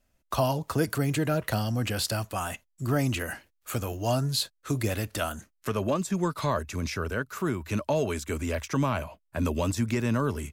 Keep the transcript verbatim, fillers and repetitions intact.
Call, click Grainger dot com, or just stop by. Grainger, for the ones who get it done. For the ones who work hard to ensure their crew can always go the extra mile, and the ones who get in early